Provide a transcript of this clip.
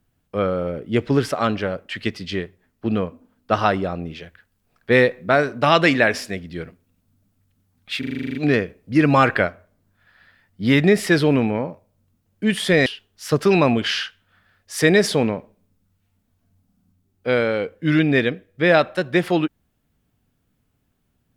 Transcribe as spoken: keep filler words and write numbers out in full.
Eee, yapılırsa anca tüketici bunu daha iyi anlayacak. Ve ben daha da ilerisine gidiyorum. Şimdi bir marka yeni sezonumu üç sene satılmamış sene sonu eee, ürünlerim veyahut da defolu